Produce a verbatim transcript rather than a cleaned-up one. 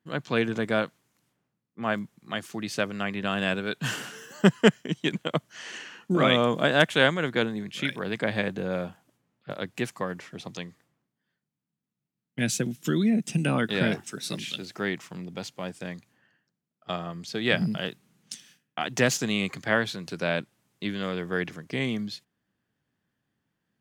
I played it. I got my my forty-seven ninety-nine out of it. You know, right? Uh, I actually I might have gotten even cheaper. Right. I think I had uh, a gift card for something. Yeah, so for we had a ten dollar credit yeah, for something, which is great from the Best Buy thing. Um, so yeah, mm-hmm. I, I Destiny in comparison to that, even though they're very different games,